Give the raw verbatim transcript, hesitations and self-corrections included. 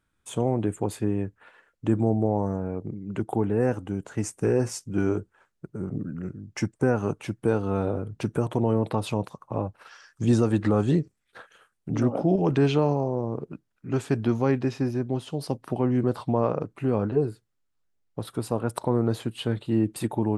Des fois, c'est des moments euh, de colère, de tristesse, de euh, tu perds, tu perds, euh, tu perds ton orientation tra- à- vis-à-vis de la vie. Du Ouais. coup, déjà, le fait de valider ses émotions, ça pourrait lui mettre ma- plus à l'aise, parce que ça reste quand même un soutien qui est psychologique.